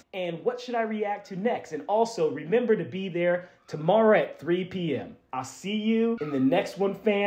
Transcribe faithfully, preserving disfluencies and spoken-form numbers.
And what should I react to next? And also remember to be there tomorrow at three p m I'll see you in the next one, fam.